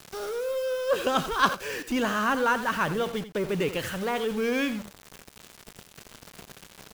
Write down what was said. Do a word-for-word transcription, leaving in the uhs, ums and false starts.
ที่ร้านร้านอาหารที่เราไปไปไปเด็กกันครั้งแรกเลยมึง